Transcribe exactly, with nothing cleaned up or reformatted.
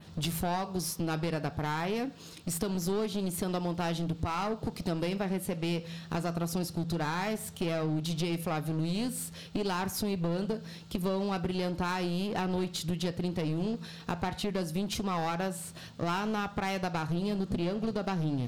de fogos na beira da praia. Estamos hoje iniciando a montagem do palco, que também vai receber as atrações culturais, que é o D J Flávio Luiz e Larson e Banda, que vão abrilhantar aí a noite do dia trinta e um, a partir das vinte e uma horas, lá na Praia da Barrinha, no Triângulo da Barrinha.